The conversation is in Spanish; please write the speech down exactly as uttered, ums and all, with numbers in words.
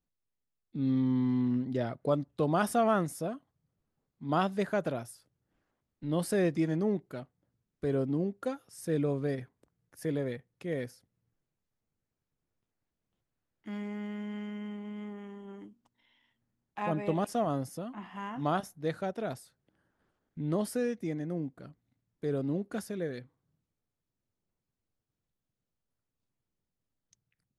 Mm, ya, cuanto más avanza, más deja atrás. No se detiene nunca, pero nunca se lo ve. Se le ve. ¿Qué es? Mm, a Cuanto ver, más avanza, ajá. más deja atrás. No se detiene nunca, pero nunca se le ve.